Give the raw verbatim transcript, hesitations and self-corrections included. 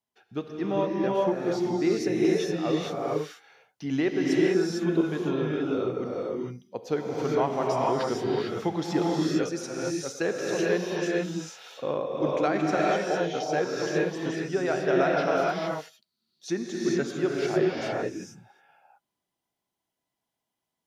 wird immer der Fokus im Wesentlichen auf, auf die Lebensmittel, Futtermittel äh, und Erzeugung von nachwachsenden Rohstoffen fokussiert. Das ist das Selbstverständnis äh, und gleichzeitig auch das Selbstverständnis, dass wir ja in der Landschaft sind und dass wir Bescheid wissen.